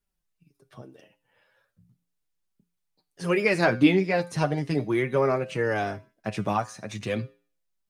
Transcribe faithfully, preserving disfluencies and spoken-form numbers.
Get the pun there. So what do you guys have? Do you guys have anything weird going on at your uh, at your box, at your gym?